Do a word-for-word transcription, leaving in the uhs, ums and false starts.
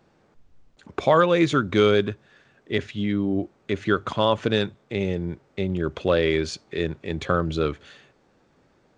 parlays are good if you if you're confident in in your plays in in terms of